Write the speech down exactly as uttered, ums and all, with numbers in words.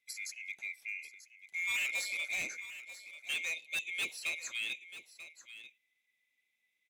It makes sense, man. It makes sense, man.